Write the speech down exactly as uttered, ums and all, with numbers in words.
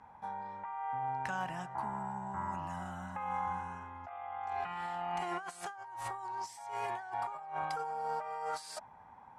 Caracola, te vas a Alfonsina con tus